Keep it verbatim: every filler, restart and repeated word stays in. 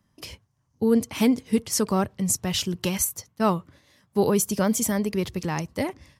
und haben heute sogar einen Special Guest da, der uns die ganze Sendung wird begleiten wird.